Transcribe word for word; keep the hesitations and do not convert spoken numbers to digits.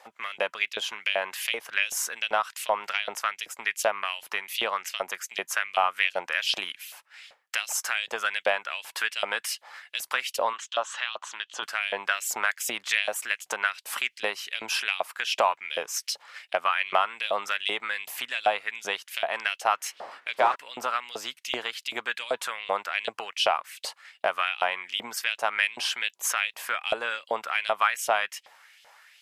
Frontmann der britischen Band Faithless in der Nacht vom dreiundzwanzigsten Dezember auf den vierundzwanzigsten Dezember, während er schlief. Das teilte seine Band auf Twitter mit. Es bricht uns das Herz mitzuteilen, dass Maxi Jazz letzte Nacht friedlich im Schlaf gestorben ist. Er war ein Mann, der unser Leben in vielerlei Hinsicht verändert hat. Er gab unserer Musik die richtige Bedeutung und eine Botschaft. Er war ein liebenswerter Mensch mit Zeit für alle und einer Weisheit,